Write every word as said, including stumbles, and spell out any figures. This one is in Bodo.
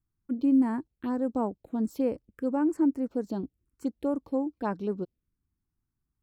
अलौद्दीनआ आरोबाव खनसे गोबां सान्थ्रिफोरजों चित्तौड़खौ गाग्लोबो।